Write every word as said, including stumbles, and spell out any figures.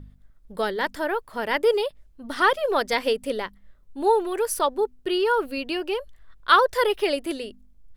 ଗଲା ଥର ଖରାଦିନେ ଭାରି ମଜା ହେଇଥିଲା । ମୁଁ ମୋର ସବୁ ପ୍ରିୟ ଭିଡିଓ ଗେମ୍ ଆଉଥରେ ଖେଳିଥିଲି ।